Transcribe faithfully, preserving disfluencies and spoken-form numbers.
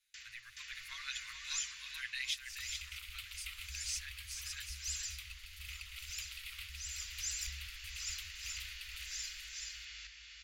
and the Republic of Ireland were all other nations having some of their second successes.